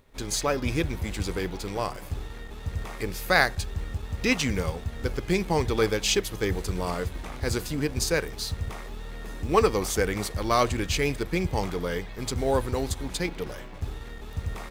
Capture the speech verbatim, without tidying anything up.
and slightly hidden features of Ableton Live. In fact, did you know that the ping pong delay that ships with Ableton Live has a few hidden settings? One of those settings allows you to change the ping pong delay into more of an old school tape delay.